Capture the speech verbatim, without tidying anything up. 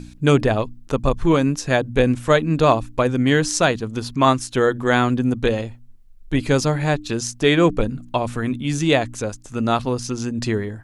No doubt, the Papuans had been frightened off by the mere sight of this monster aground in the bay, because our hatches stayed open, offering easy access to the Nautilus's interior.